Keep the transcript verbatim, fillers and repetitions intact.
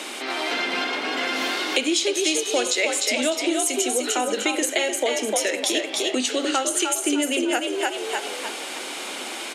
In addition to these projects, the European city will have the biggest airport in Turkey, which will have sixty million passengers.